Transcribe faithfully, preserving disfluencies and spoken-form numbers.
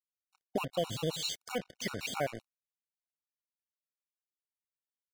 What does the scripture say?